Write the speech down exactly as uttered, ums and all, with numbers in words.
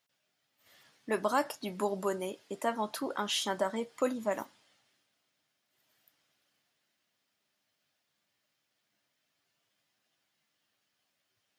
Le Braque du Bourbonnais est avant tout un chien d'arrêt polyvalent.